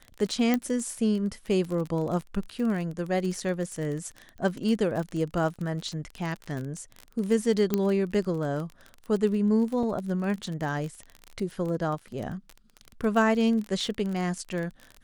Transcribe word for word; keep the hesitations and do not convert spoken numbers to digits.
the chances seemed favorable of procuring the ready services of either of the above-mentioned captains, who visited Lawyer Bigelow for the removal of the merchandise to Philadelphia, providing the shipping master